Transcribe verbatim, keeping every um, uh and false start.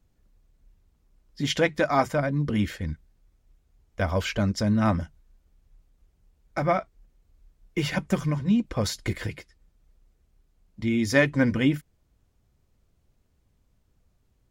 Sie streckte Arthur einen Brief hin. Darauf stand sein Name. »Aber ich habe doch noch nie Post gekriegt.« »Die seltenen Briefe